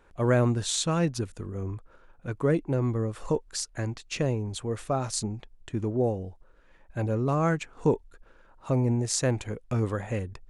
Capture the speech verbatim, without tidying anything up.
Around the sides of the room a great number of hooks and chains were fastened to the wall, and a large hook hung in the centre overhead.